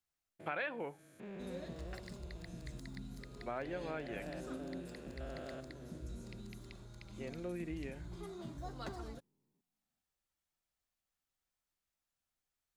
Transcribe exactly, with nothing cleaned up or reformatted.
¿Parejo? Vaya, vaya. ¿Quién lo diría?